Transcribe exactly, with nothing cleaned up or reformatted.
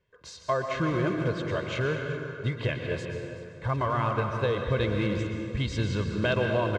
our true infrastructure. You can't just come around and say putting these pieces of metal on the